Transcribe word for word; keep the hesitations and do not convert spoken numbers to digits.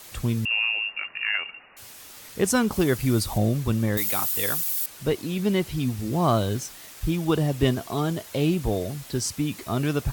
between. It's unclear if he was home when Mary got there, but even if he was, he would have been unable to speak under the